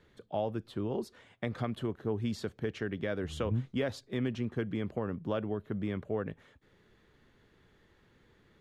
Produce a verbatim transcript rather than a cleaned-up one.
all the tools and come to a cohesive picture together. So mm-hmm. yes, imaging could be important. Blood work could be important.